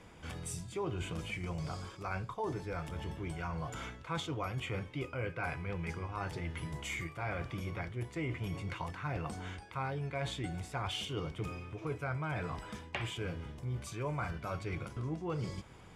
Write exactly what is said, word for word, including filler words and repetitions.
急救的时候去用的。兰蔻的这两个就不一样了，它是完全第二代没有玫瑰花的这一瓶取代了第一代，就是这一瓶已经淘汰了，它应该是已经下市了，就不会再卖了，就是你只有买得到这个。如果你